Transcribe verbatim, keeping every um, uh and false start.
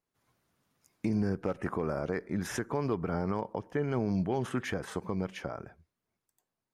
In particolare, il secondo brano ottenne un buon successo commerciale.